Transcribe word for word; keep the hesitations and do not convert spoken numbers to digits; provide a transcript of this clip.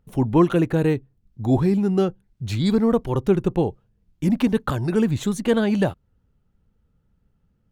Football കളിക്കാരെ ഗുഹയിൽ നിന്ന് ജീവനോടെ പുറത്തെടുത്തപ്പോ എനിക്ക് എന്റെ കണ്ണുകളെ വിശ്വസിക്കാനായില്ല.